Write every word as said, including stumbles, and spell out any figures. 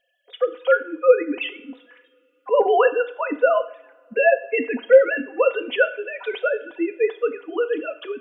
from certain voting machines. Global Witness points out that its experiment wasn't just an exercise to see if Facebook is living up to its